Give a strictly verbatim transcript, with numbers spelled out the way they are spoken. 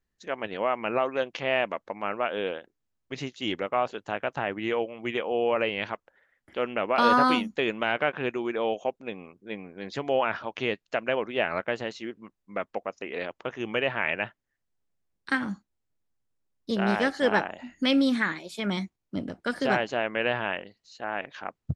ก็หมายถึงว่ามันเล่าเรื่องแค่แบบประมาณว่าเออวิธีจีบแล้วก็สุดท้ายก็ถ่ายวิดีโอวิดีโออะไรอย่างเงี้ยครับจนแบบว่าอ๋อเออถ้าผู้หญิงตื่นมาก็คือดูวิดีโอครบหนึ่งหนึ่งหนึ่งชั่วโมงอ่ะโอเคจำได้หมดทุกอย่างแล้วก็ใช้ชีวิตแบบปกติเลยครับก็คือไม่ได้หายนะอ้าวอย่างใช่นี้ก็คือใช่แบบไม่มีหายใช่ไหมเหมือนแบบก็คือใช่แบบใช่ไม่ได้หายใช่ครับ